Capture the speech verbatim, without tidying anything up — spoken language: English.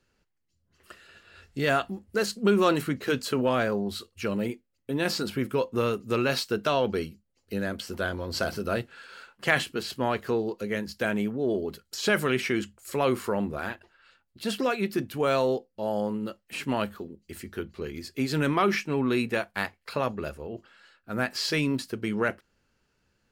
Yeah, let's move on if we could to Wales, Johnny. In essence, we've got the, the Leicester Derby in Amsterdam on Saturday. Kasper Schmeichel against Danny Ward. Several issues flow from that. Just like you to dwell on Schmeichel, if you could, please. He's an emotional leader at club level, and that seems to be rep.